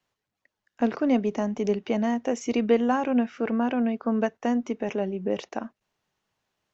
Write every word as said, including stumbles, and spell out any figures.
Alcuni abitanti del pianeta si ribellarono e formarono i Combattenti per la Libertà.